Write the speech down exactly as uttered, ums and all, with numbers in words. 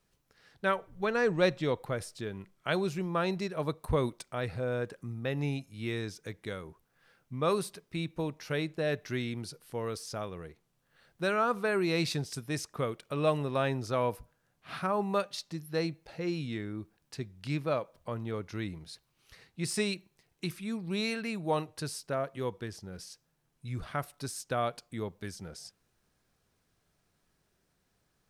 Now, when I read your question, I was reminded of a quote I heard many years ago. Most people trade their dreams for a salary. There are variations to this quote along the lines of, how much did they pay you to give up on your dreams? You see, if you really want to start your business, you have to start your business.